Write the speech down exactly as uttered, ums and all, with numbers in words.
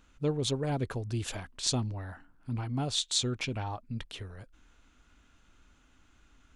There was a radical defect somewhere, and I must search it out and cure it.